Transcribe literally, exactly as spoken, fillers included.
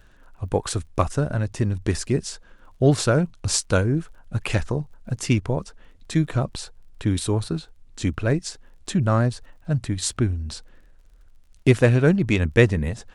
a box of butter and a tin of biscuits, also a stove, a kettle, a teapot, two cups, two saucers, two plates, two knives and two spoons. If there had only been a bed in it,